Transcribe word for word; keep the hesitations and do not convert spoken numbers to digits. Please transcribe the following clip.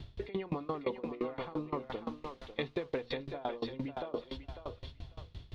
pequeño monólogo de Graham Norton, este presenta a los invitados.